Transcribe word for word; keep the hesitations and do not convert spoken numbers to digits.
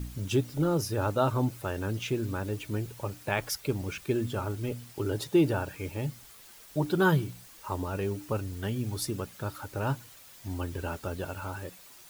जितना ज़्यादा हम फाइनेंशियल मैनेजमेंट और टैक्स के मुश्किल जाल में उलझते जा रहे हैं, उतना ही हमारे ऊपर नई मुसीबत का खतरा मंडराता जा रहा है।